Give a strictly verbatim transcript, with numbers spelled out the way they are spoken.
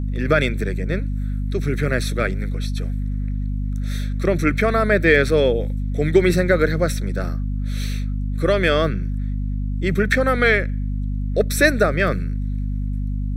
일반인들에게는 또 불편할 수가 있는 것이죠. 그런 불편함에 대해서 곰곰이 생각을 해봤습니다. 그러면 이 불편함을 없앤다면